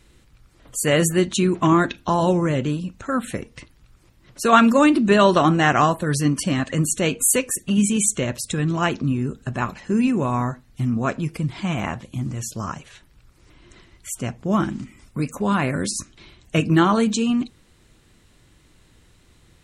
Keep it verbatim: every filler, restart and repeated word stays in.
says that you aren't already perfect. So I'm going to build on that author's intent and state six easy steps to enlighten you about who you are and what you can have in this life. Step one requires acknowledging